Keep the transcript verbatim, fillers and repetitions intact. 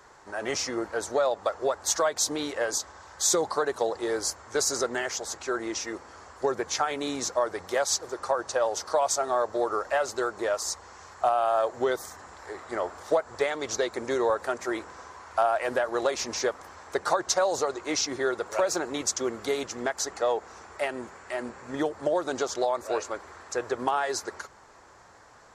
an issue as well, but what strikes me as so critical is this is a national security issue where the Chinese are the guests of the cartels crossing our border as their guests uh, with, you know, what damage they can do to our country uh, and that relationship. The cartels are the issue here. The president needs to engage Mexico and, and more than just law enforcement to demise the